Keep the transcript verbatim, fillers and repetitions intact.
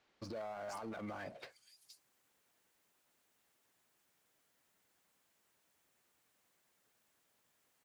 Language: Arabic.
ده يعلق معاك.